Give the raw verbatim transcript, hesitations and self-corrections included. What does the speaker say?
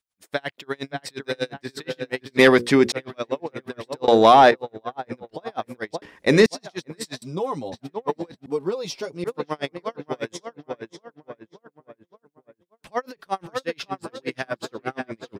factor into factor the decision making there with Tua Tagovailoa if they're still alive in the playoff race. And this is just this is normal. But what, what really struck me from Ryan Clark was, was part of the conversations that we have surrounding the